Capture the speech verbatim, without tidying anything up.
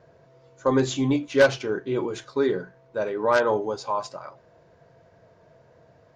From its unique gesture, it was clear that a rhino was hostile.